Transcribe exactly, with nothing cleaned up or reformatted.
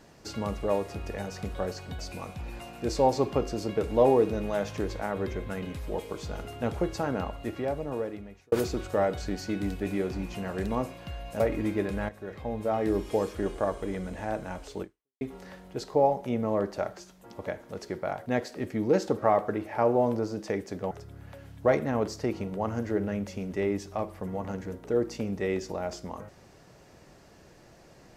this month relative to asking price this month. This also puts us a bit lower than last year's average of ninety-four percent. Now, quick timeout. If you haven't already, make sure to subscribe so you see these videos each and every month. I invite you to get an accurate home value report for your property in Manhattan absolutely free. Just call, email, or text. Okay, let's get back. Next, if you list a property, how long does it take to go? Right now, it's taking one hundred nineteen days, up from one hundred thirteen days last month.